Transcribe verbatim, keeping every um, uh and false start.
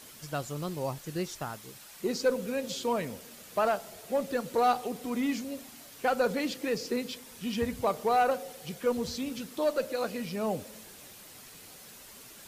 da zona norte do estado. Esse era o grande sonho, para contemplar o turismo cada vez crescente de Jericoacoara, de Camusim, de toda aquela região.